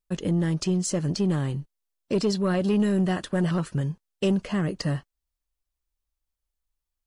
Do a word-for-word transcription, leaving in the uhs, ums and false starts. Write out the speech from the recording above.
but in nineteen seventy-nine. It is widely known that when Hoffman, in character